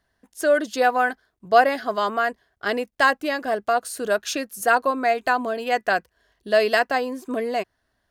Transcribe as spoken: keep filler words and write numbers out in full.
चड जेवण, बरें हवामान आनी तांतयां घालपाक सुरक्षीत जागो मेळटा म्हण येतात, लैला ताईन म्हणलें.